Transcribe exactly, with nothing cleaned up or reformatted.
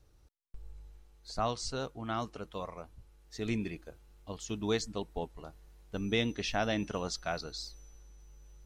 S'alça una altra torre, cilíndrica, al sud-oest del poble, també encaixada entre les cases.